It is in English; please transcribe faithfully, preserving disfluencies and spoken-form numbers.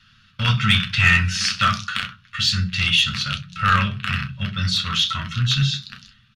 Audrey Tang's stock presentations at Perl and open source conferences